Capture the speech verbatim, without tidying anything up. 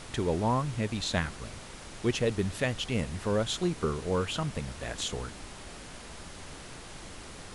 to a long, heavy sapling, which had been fetched in for a sleeper or something of that sort.